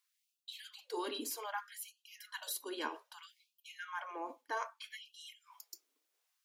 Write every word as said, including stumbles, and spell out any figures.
I roditori sono rappresentati dallo scoiattolo, dalla marmotta e dal ghiro.